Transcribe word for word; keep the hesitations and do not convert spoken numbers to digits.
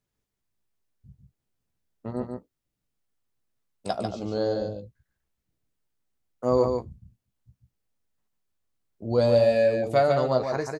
م- م. لا مش م... اه و... وفعلا هو الحارس